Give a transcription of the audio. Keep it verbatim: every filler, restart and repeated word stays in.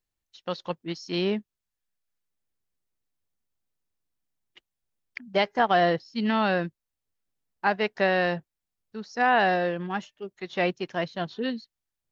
Je pense qu'on peut essayer. D'accord. Euh, sinon, euh, avec euh, tout ça, euh, moi, je trouve que tu as été très chanceuse